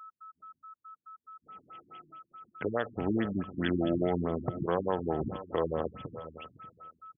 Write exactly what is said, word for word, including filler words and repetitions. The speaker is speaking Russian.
Как выбить Леона справа в старт?